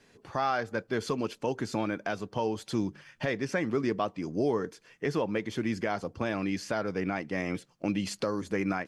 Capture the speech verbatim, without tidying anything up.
surprised that there's so much focus on it as opposed to, hey, this ain't really about the awards. It's about making sure these guys are playing on these Saturday night games, on these Thursday night